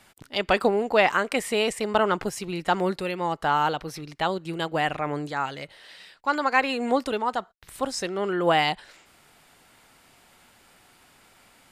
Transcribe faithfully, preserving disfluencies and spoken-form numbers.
E poi comunque, anche se sembra una possibilità molto remota, la possibilità o di una guerra mondiale, quando magari molto remota forse non lo è,